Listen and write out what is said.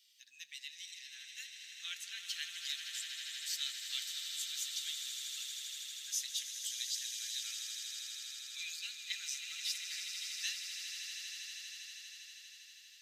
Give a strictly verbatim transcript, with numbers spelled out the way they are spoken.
belirli illerde partiler kendi girmek zorunda. Yoksa partiler uzun süre seçime gidiyorlar. Ya da seçim süreçlerinden yararlanamıyorlar. O yüzden en azından işte kırk ilde